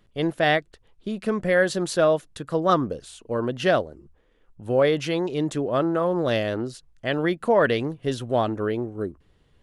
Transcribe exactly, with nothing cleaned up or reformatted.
In fact, he compares himself to Columbus or Magellan, voyaging into unknown lands and recording his wandering route.